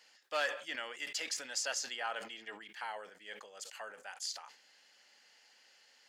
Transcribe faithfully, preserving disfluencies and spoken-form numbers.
But, you know, it takes the necessity out of needing to repower the vehicle as part of that stop.